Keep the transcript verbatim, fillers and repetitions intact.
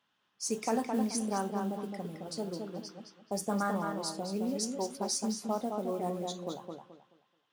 Si cal administrar algun medicament als alumnes, es demana a les famílies que ho facin fora de l'horari escolar.